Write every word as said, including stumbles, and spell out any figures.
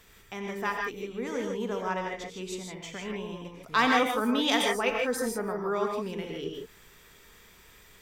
and the fact that you really need a lot of education and training. I know for me as a white person from a rural community,